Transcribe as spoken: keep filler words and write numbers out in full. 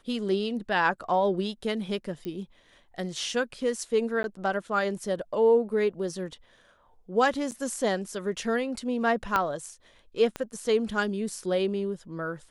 He leaned back, all weak and hiccoughy, and shook his finger at the butterfly and said, "O great wizard, what is the sense of returning to me my palace, if at the same time you slay me with mirth?